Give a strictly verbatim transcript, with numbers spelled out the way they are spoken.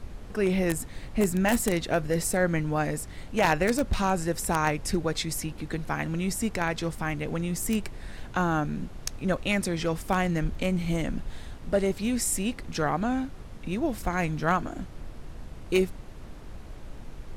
his his message of this sermon was, yeah, there's a positive side to what you seek, you can find. When you seek God, you'll find it. When you seek um you know answers, you'll find them in him. But if you seek drama, you will find drama. If